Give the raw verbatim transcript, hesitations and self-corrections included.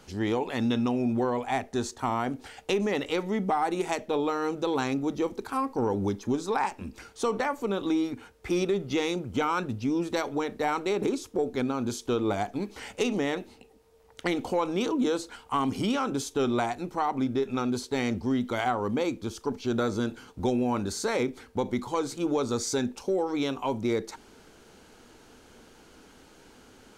Israel and the known world at this time, amen, everybody had to learn the language of the conqueror, which was Latin. So definitely Peter, James, John, the Jews that went down there, they spoke and understood Latin, amen. And Cornelius, um, he understood Latin, probably didn't understand Greek or Aramaic. The scripture doesn't go on to say, but because he was a centurion of their time,